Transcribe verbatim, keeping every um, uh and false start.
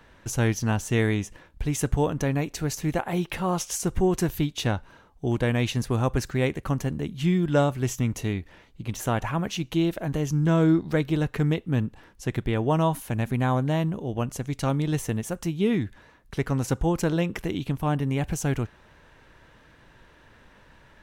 episodes in our series, please support and donate to us through the Acast supporter feature. All donations will help us create the content that you love listening to. You can decide how much you give and there's no regular commitment. So it could be a one-off and every now and then or once every time you listen. It's up to you. Click on the supporter link that you can find in the episode or